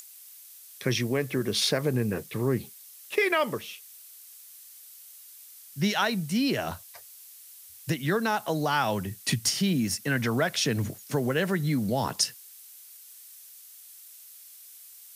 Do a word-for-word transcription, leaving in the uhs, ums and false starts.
because you went through the seven and the three. Key numbers. The idea that you're not allowed to tease in a direction for whatever you want